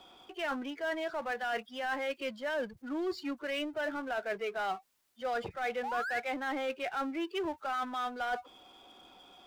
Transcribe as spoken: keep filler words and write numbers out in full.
कि अमेरिका ने खबरदार किया है कि जल्द रूस यूक्रेन पर हमला कर देगा। जॉर्ज फ्राइडनबर्ग का कहना है कि अमेरिकी हुक्काम मामला